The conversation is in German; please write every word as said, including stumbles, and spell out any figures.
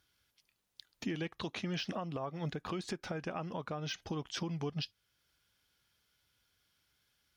Die elektrochemischen Anlagen und der größte Teil der anorganischen Produktion wurden